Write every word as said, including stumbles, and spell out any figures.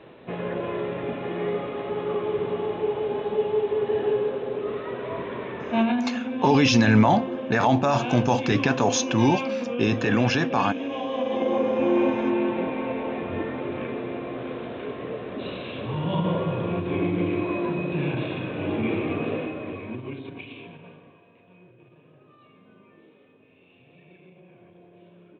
Originellement, les remparts comportaient quatorze tours et étaient longés par un